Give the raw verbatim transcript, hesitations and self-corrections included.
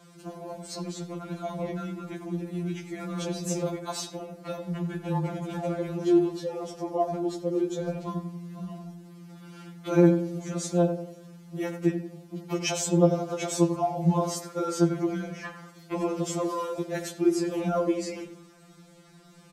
To je úžasné, jak ty to časové, ta časová oblast, které se vybuduješ, tohle to samé explicitně nabízí.